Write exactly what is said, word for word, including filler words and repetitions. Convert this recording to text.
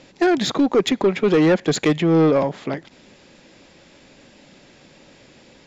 Yeah, the school got strict controls that you have to schedule of like